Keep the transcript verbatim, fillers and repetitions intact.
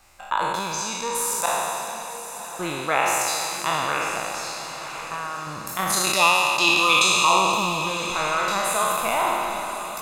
uh, gives you this space, rest and reset. Um, and so we dive deeper into how we can really prioritize self-care.